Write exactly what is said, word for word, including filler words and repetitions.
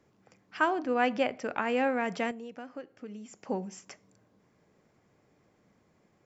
how do I get to Ayer Rajah Neighbourhood Police Post?